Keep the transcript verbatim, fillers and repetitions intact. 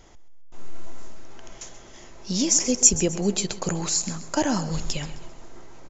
если тебе будет грустно караоке